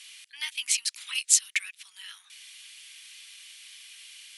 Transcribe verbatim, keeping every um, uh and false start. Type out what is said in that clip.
Nothing seems quite so dreadful now.